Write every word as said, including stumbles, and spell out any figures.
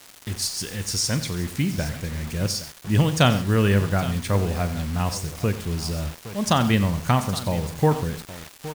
it's it's a sensory feedback thing, I guess. The only time it really ever got me in trouble having a mouse that clicked was uh, one time being on a conference call with corporate,